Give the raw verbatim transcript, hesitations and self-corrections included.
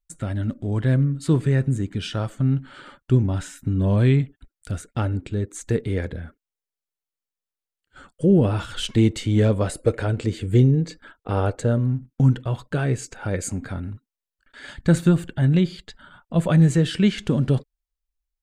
deinen Odem, so werden sie geschaffen, du machst neu das Antlitz der Erde. Ruach steht hier, was bekanntlich Wind, Atem und auch Geist heißen kann. Das wirft ein Licht auf eine sehr schlichte und doch